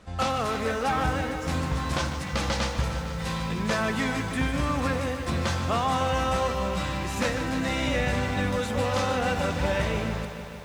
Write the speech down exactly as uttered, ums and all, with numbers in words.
Of your life, and now you do it all over.